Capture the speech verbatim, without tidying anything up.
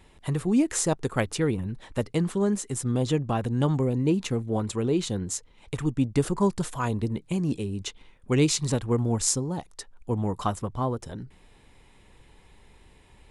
And if we accept the criterion that influence is measured by the number and nature of one's relations, it would be difficult to find in any age relations that were more select or more cosmopolitan.